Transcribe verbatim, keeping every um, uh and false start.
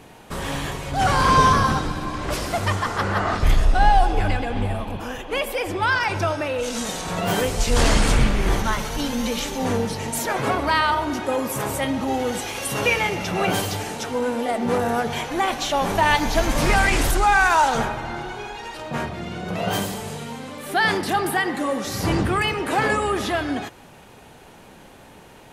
Oh, no, no, no, no. This is my domain. Return to me, my fiendish fools. Circle round, ghosts and ghouls. Spin and twist, twirl and whirl. Let your phantom fury swirl. Phantoms and ghosts in grim collusion.